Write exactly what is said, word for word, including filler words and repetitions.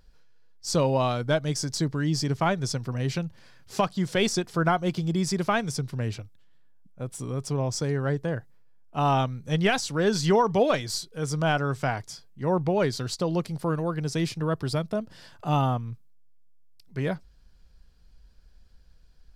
So uh, that makes it super easy to find this information. Fuck you, Faceit, for not making it easy to find this information. That's that's what I'll say right there. Um, and yes, Riz, your boys, as a matter of fact, your boys are still looking for an organization to represent them. Um, but yeah.